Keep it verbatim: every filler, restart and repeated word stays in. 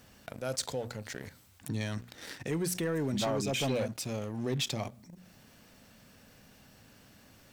That's coal country. Yeah. It was scary when she no, was up shit. on that uh, ridge top.